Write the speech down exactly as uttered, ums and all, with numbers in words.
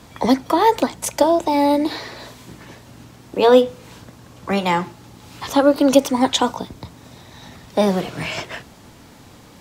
Oh my god, let's go then. Really? Right now? I thought we were gonna get some hot chocolate. Eh, whatever.